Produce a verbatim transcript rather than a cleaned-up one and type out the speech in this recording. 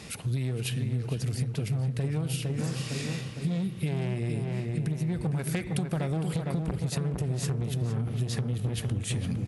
los judíos en mil cuatrocientos noventa y dos, y eh, en principio como efecto paradójico precisamente de esa misma, de esa misma expulsión.